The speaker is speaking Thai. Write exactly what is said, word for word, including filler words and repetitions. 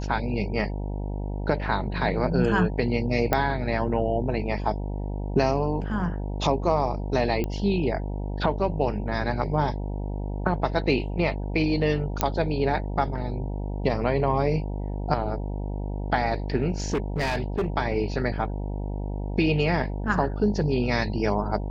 ครั้งอย่างเงี้ยก็ถามถ่ายว่าเออเป็นยังไงบ้างแนวโน้มอะไรเงี้ยครับแล้วเขาก็หลายๆที่อ่ะเขาก็บ่นมานะครับว่าปกติเนี่ยปีหนึ่งเขาจะมีละประมาณอย่างน้อยๆเอ่อแปดถึงสิบงานขึ้นไปใช่ไหมครับปีนี้เขาเพิ่งจะมีงานเดียวครับ